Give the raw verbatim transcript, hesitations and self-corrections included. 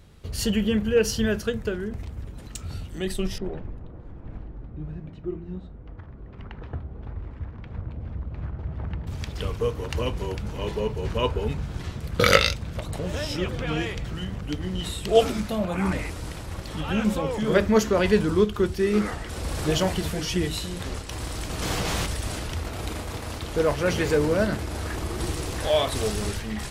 C'est du gameplay asymétrique, t'as vu? Les mecs sont chauds. Hein. Petit peu l'ambiance. Par contre, je n'ai plus de munitions. Oh putain, on va nous mettre. En fait, moi je peux arriver de l'autre côté des gens qui se font chier. Alors là, je les avoine. Oh, c'est bon, on a fini.